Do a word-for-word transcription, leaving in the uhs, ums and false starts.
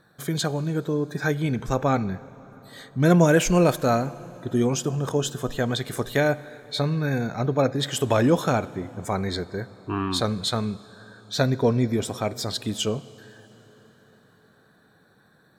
αφήνεις αγωνία για το τι θα γίνει, που θα πάνε. Εμένα μου αρέσουν όλα αυτά και το γεγονός ότι έχουν χώσει τη φωτιά μέσα και η φωτιά, σαν, ε, αν το παρατηρήσεις και στον παλιό χάρτη, εμφανίζεται mm. σαν, σαν, σαν εικονίδιο στο χάρτη, σαν σκίτσο.